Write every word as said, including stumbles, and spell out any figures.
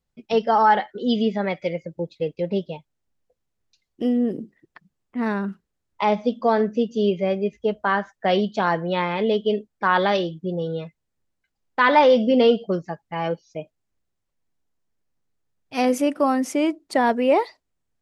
एक और इजी सा मैं तेरे से पूछ लेती हूँ, ठीक है। हम्म, हाँ। ऐसी कौन सी चीज है जिसके पास कई चाबियां हैं लेकिन ताला एक भी नहीं है? ताला एक भी नहीं खुल सकता है उससे। ऐसी कौन सी चाबी है?